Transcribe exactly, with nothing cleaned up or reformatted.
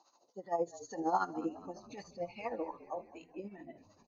Today's tsunami was just a herald of the imminent